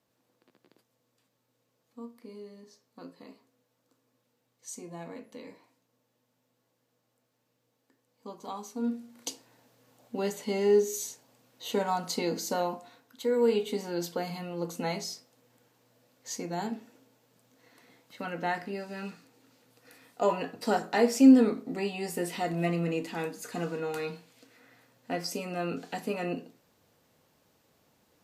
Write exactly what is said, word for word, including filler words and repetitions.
Focus. Okay. See that right there. He looks awesome with his shirt on too. So whichever way you choose to display him, it looks nice. See that? If you want a back view of him. Oh, plus, I've seen them reuse this head many, many times. It's kind of annoying. I've seen them, I think, in,